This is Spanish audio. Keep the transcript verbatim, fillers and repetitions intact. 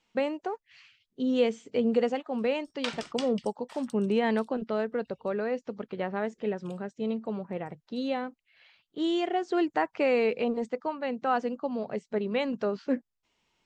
convento y es, e ingresa al convento y está como un poco confundida, ¿no? Con todo el protocolo de esto, porque ya sabes que las monjas tienen como jerarquía y resulta que en este convento hacen como experimentos